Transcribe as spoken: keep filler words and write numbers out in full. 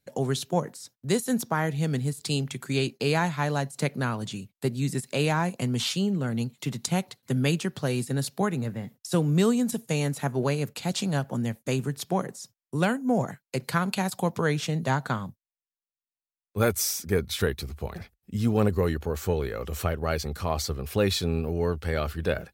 over sports. This inspired him and his team to create A I Highlights technology that uses A I and machine learning to detect the major plays in a sporting event, so millions of fans have a way of catching up on their favorite sports. Learn more at Comcast Corporation dot com. Let's get straight to the point. You want to grow your portfolio to fight rising costs of inflation or pay off your debt.